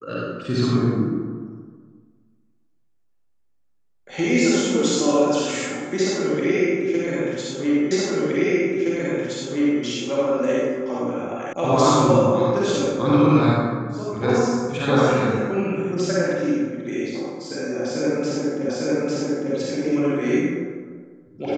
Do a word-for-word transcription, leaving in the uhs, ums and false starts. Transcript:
physical. هو عنده عنده كل حاجة، بجد مفيش حاجة وحشة فيه.